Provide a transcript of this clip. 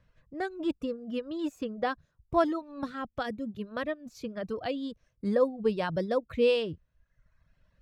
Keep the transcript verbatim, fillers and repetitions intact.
ꯅꯪꯒꯤ ꯇꯤꯝꯒꯤ ꯃꯤꯁꯤꯡꯗ ꯄꯣꯠꯂꯨꯝ ꯍꯥꯞꯄ ꯑꯗꯨꯒꯤ ꯃꯔꯝꯁꯤꯡ ꯑꯗꯨ ꯑꯩ ꯂꯧꯕ ꯌꯥꯕ ꯂꯧꯈ꯭ꯔꯦ꯫